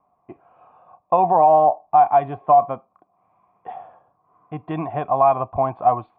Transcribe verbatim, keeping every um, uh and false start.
overall, I, I just thought that it didn't hit a lot of the points I was